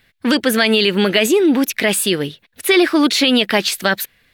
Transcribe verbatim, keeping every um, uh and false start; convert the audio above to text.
Вы позвонили в магазин «Будь красивой» в целях улучшения качества обслуживания.